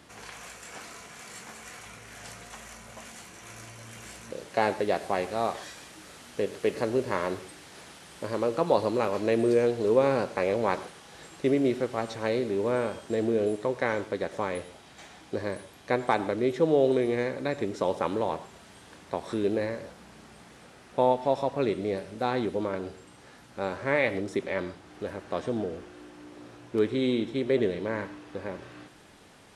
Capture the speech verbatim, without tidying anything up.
การประหยัดไฟก็เป็นเป็นขั้นพื้นฐานนะฮะมันก็เหมาะสำหรับในเมืองหรือว่าต่างจังหวัดที่ไม่มีไฟฟ้าใช้หรือว่าในเมืองต้องการประหยัดไฟนะฮะการปั่นแบบนี้ชั่วโมงหนึ่งฮะได้ถึง สองถึงสาม หลอดต่อคืนนะฮะพอพอเขาผลิตเนี่ยได้อยู่ประมาณห้าแอมป์ถึงสิบแอมป์นะครับต่อชั่วโมงโดยที่ที่ไม่เหนื่อยมากนะครับ